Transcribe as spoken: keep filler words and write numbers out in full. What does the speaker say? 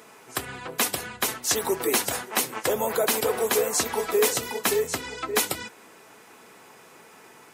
Sikupe, e mon kabilo kuve, sikupe, sikupe, sikupe.